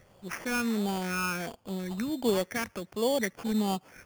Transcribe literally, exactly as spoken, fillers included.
vsem na uh, jugu, ker toplo, recimo